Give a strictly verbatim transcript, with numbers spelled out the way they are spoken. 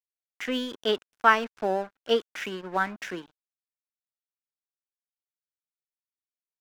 three eight five four eight three one three.